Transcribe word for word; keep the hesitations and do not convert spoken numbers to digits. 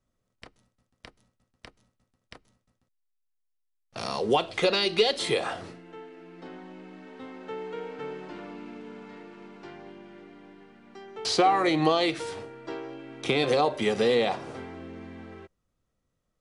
Uh, what can I get you? Sorry, Mife. Can't help you there.